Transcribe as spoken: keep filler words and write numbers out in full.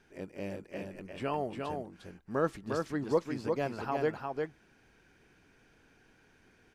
and and, and, and, and Jones, Jones and, and Murphy, Murphy, three rookies, rookies again, and how they're how they're